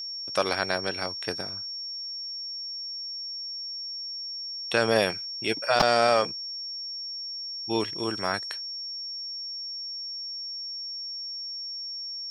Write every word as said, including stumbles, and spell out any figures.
الخطة اللي هنعملها وكده. تمام يبقى. قول قول معاك.